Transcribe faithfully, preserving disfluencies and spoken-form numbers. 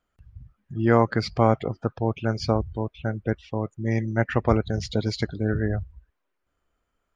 York is part of the Portland-South Portland-Biddeford, Maine Metropolitan Statistical Area.